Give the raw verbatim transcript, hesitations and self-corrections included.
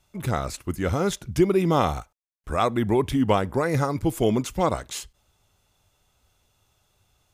Podcast with your host, Dimity Ma. Proudly brought to you by Greyhound Performance Products.